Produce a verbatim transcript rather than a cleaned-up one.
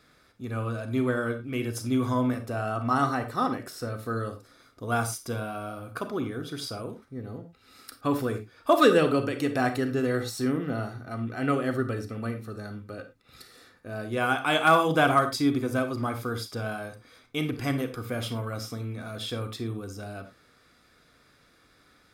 you know, uh, New Era made its new home at uh, Mile High Comics uh, for the last uh, couple of years or so, you know. Hopefully, hopefully they'll go get back into there soon. Uh, um, I know everybody's been waiting for them, but uh, yeah, I, I hold that heart too, because that was my first uh, independent professional wrestling uh, show too. Was uh,